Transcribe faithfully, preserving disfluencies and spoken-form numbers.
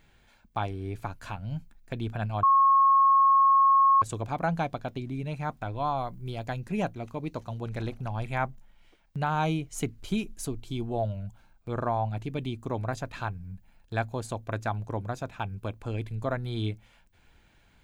ไปฝากขังคดีพนันออนสุขภาพร่างกายปกติดีนะครับแต่ก็มีอาการเครียดแล้วก็วิตกกังวลกันเล็กน้อยครับนายสิทธิสุธีวงศ์รองอธิบดีกรมราชทัณฑ์และโฆษกประจำกรมราชทัณฑ์เปิดเผยถึงกรณี